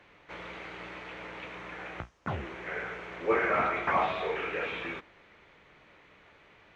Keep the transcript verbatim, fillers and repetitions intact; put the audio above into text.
Would it not be possible to just do